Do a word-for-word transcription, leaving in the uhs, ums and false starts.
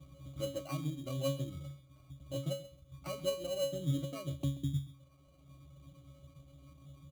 But I don't know what's in there. Okay? I don't know what's in here.